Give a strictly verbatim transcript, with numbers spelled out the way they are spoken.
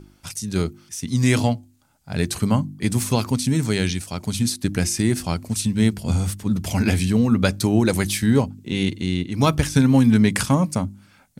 partie de, c'est inhérent à l'être humain. Et donc, il faudra continuer de voyager, il faudra continuer de se déplacer, il faudra continuer de prendre l'avion, le bateau, la voiture. Et, et, et moi, personnellement, une de mes craintes,